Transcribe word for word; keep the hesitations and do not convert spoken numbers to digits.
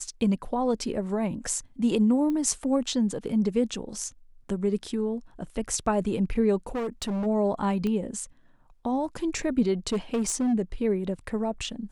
inequality of ranks, the enormous fortunes of individuals, the ridicule affixed by the imperial court to moral ideas, all contributed to hasten the period of corruption.